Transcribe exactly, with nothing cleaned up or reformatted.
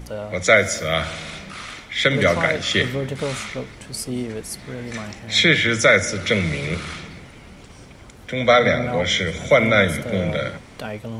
我在此啊深表感谢。事实在此证明，中巴两国是患难与共的